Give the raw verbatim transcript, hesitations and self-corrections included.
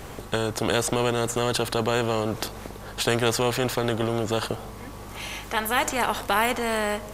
äh, zum ersten Mal bei der Nationalmannschaft dabei war und ich denke, das war auf jeden Fall eine gelungene Sache. Dann seid ihr auch beide